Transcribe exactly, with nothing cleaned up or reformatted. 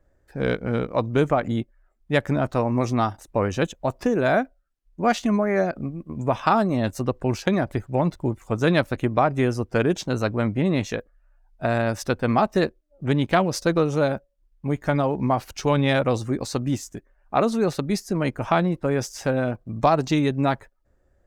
odbywa i jak na to można spojrzeć, o tyle właśnie moje wahanie co do poruszenia tych wątków, wchodzenia w takie bardziej ezoteryczne zagłębienie się w te tematy wynikało z tego, że mój kanał ma w członie rozwój osobisty. A rozwój osobisty, moi kochani, to jest bardziej jednak